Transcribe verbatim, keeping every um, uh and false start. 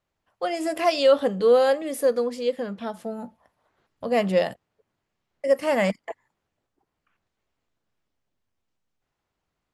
问题是它也有很多绿色的东西，也可能怕风。我感觉这个太难想。